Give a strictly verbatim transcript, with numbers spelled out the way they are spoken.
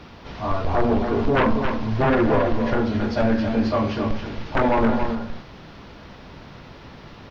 Uh, the home will perform very well in terms of its energy consumption. Homeowner